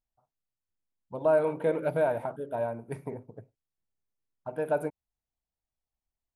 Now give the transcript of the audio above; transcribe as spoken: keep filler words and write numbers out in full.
والله هم كانوا أفاعي حقيقة يعني. حقيقة.